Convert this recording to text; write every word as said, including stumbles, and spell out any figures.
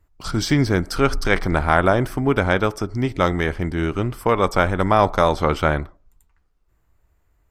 Gezien zijn terugtrekkende haarlijn vermoedde hij dat het niet lang meer ging duren voordat hij helemaal kaal zou zijn.